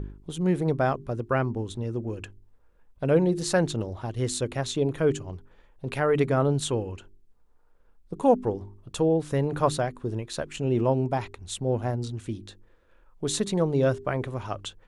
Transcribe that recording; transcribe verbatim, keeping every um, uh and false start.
was moving about by the brambles near the wood, and only the sentinel had his Circassian coat on and carried a gun and sword. The corporal, a tall, thin Cossack with an exceptionally long back and small hands and feet, was sitting on the earth bank of a hut